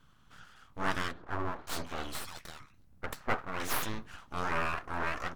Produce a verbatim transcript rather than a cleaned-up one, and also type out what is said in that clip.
whether or not it is like a, a preparation or a, or a